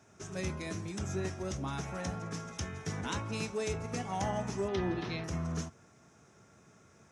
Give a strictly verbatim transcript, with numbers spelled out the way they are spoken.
Making music with my friends, and I can't wait to get on the road again.